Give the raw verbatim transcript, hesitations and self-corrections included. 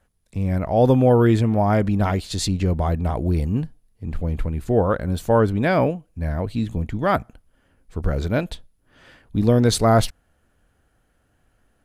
And all the more reason why it'd be nice to see Joe Biden not win in twenty twenty-four. And as far as we know, now he's going to run for president. We learned this last